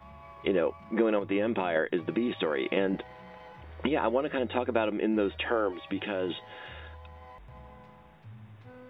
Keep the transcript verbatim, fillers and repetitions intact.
you know, going on with the Empire is the B story. And yeah, I want to kind of talk about them in those terms because